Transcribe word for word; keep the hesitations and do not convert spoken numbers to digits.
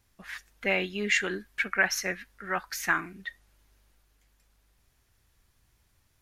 of their usual progressive rock sound.